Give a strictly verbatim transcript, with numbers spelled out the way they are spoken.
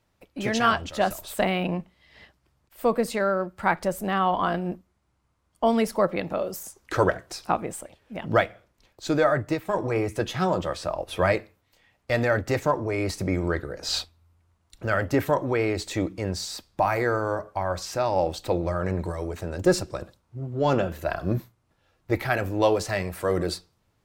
You're not just ourselves. saying, focus your practice now on only scorpion pose. Correct. Obviously, yeah. Right. So there are different ways to challenge ourselves, right? And there are different ways to be rigorous. There are different ways to inspire ourselves to learn and grow within the discipline. One of them, the kind of lowest hanging fruit, is